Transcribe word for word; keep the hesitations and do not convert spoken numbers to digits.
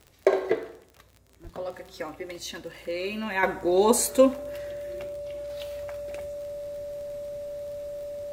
Coloca aqui, ó, pimentinha do reino, é a gosto.